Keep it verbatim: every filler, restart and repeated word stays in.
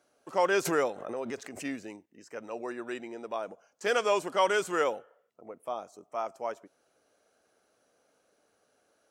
were called Israel. I know it gets confusing. You just got to know where you're reading in the Bible. Ten of those were called Israel. I went five, so five twice.